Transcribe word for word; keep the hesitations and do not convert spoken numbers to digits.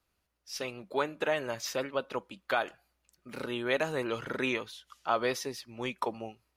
Se encuentra en la selva tropical, riberas de los ríos, a veces muy común.